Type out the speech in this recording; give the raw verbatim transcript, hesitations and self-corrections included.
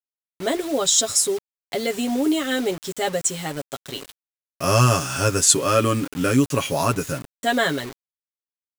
من هو الشخص الذي منع من كتابة هذا التقرير؟ آه هذا السؤال لا يطرح عادة. تماما.